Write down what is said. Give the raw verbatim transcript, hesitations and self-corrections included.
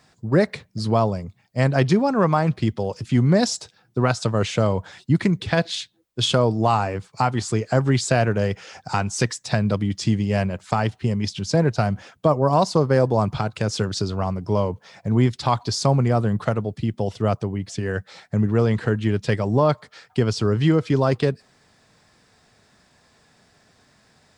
Rick Zwelling. And I do want to remind people, if you missed the rest of our show, you can catch the show live, obviously, every Saturday on six ten W T V N at five p.m. Eastern Standard Time. But we're also available on podcast services around the globe. And we've talked to so many other incredible people throughout the weeks here. And we'd really encourage you to take a look, give us a review if you like it.